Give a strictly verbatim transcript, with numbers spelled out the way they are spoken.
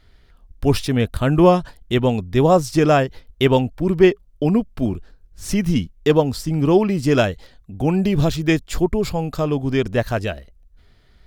পশ্চিমে খান্ডোয়া এবং দেওয়াস জেলায় এবং পূর্বে অনুপপুর, সিধি এবং সিংরৌলি জেলায় গন্ডি ভাষীদের ছোট সংখ্যালঘুদের দেখা যায়।